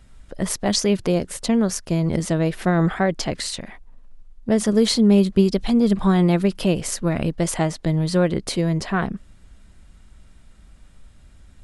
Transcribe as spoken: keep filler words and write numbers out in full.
especially if the external skin is of a firm, hard texture. Resolution may be dependent upon in every case where A B I S has been resorted to in time.